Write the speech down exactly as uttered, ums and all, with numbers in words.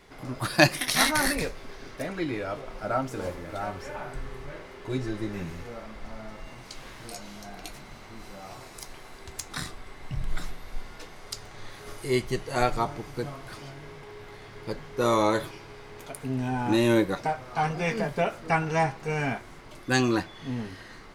हाँ हाँ नहीं टाइम ले लिया आप आराम से लगाइए आराम से कोई जल्दी नहीं है Icit akapukit betul nih mereka tangga kata tangga ke tangga